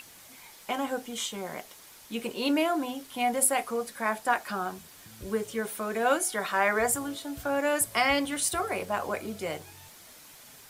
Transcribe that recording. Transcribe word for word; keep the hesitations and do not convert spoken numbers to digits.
and I hope you share it. You can email me, Candace at cruelty craft dot com, with your photos, your high resolution photos, and your story about what you did.